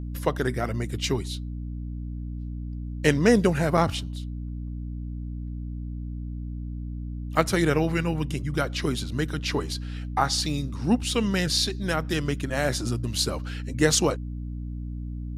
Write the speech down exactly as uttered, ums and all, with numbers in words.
fucker, they got to make a choice. And men don't have options. I tell you that over and over again. You got choices. Make a choice. I seen groups of men sitting out there making asses of themselves. And guess what?